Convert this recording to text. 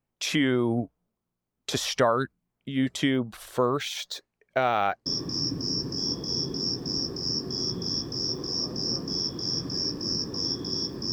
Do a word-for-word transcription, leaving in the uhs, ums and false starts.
to to start YouTube first. Uh,